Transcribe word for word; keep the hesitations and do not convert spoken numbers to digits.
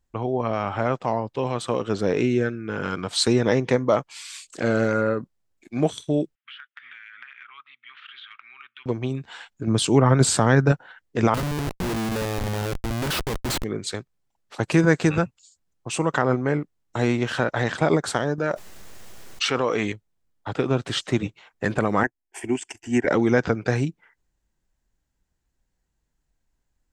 اللي هو هيتعاطاها سواء غذائيا، آه، نفسيا، ايا كان بقى. آه، مخه بشكل لا إرادي بيفرز هرمون الدوبامين المسؤول عن السعادة العامة والنشوة في جسم الإنسان. فكده كده حصولك على المال هيخ... هيخلق لك سعادة شرائية. هتقدر تشتري، يعني انت لو معاك فلوس كتير قوي لا تنتهي.